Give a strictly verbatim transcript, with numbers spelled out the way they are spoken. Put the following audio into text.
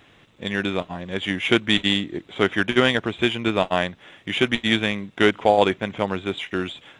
in your design, as you should be. So if you're doing a precision design, you should be using good quality thin film resistors